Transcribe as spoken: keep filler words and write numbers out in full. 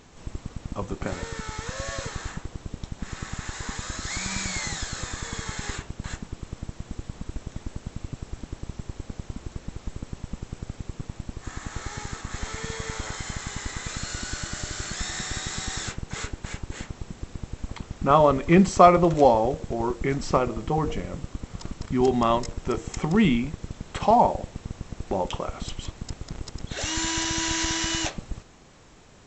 of the panel. Now on the inside of the wall, or inside of the door jamb, you will mount the three tall wall clasps.